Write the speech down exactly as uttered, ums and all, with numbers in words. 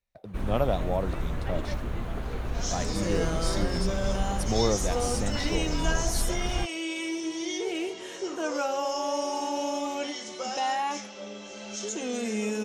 None of that water is being touched by either of the series. It's more of that central. The road is back to you.